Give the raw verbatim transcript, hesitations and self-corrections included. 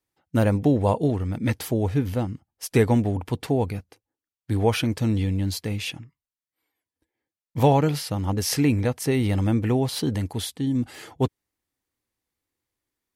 när en boaorm med två huvuden steg ombord på tåget vid Washington Union Station. Varelsen hade slingrat sig genom en blå sidenkostym och